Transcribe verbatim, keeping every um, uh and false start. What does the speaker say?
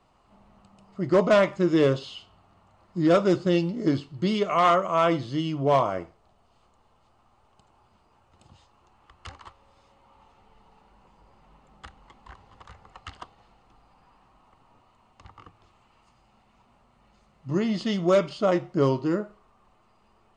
If we go back to this, the other thing is B R I Z Y. Breezy Website Builder.